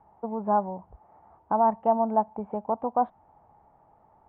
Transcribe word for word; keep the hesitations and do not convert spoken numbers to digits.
বুঝাবো আমার কেমন লাগতেছে, কত কষ্ট